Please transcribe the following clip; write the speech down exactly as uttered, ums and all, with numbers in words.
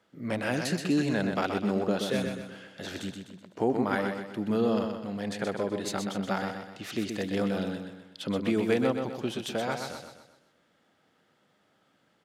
Man har altid givet hinanden bare lidt noter, sådan, altså fordi på open mic, du møder nogle mennesker, der går op i det samme som dig, de fleste er jævnaldrende, så man bliver jo venner på kryds og tværs.